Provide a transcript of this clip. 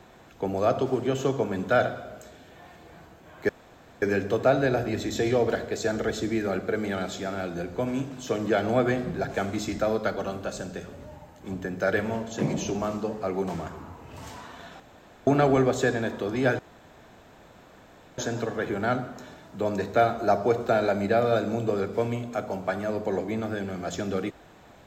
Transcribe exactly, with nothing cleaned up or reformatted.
Como dato curioso comentar que del total de las dieciséis obras que se han recibido al Premio Nacional del Cómic, son ya nueve las que han visitado Tacoronte Centejo. Intentaremos seguir sumando alguno más. Una vuelve a ser en estos días el centro regional, donde está la puesta en la mirada del mundo del cómic, acompañado por los vinos de denominación de origen